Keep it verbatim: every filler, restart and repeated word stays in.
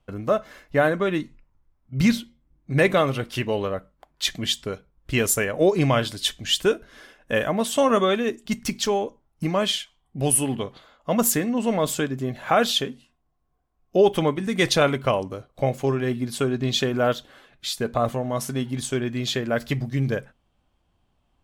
Yani böyle bir Megane rakibi olarak çıkmıştı piyasaya. O imajla çıkmıştı. E, ama sonra böyle gittikçe o imaj bozuldu. Ama senin o zaman söylediğin her şey o otomobilde geçerli kaldı. Konforuyla ilgili söylediğin şeyler, işte performansıyla ilgili söylediğin şeyler ki bugün de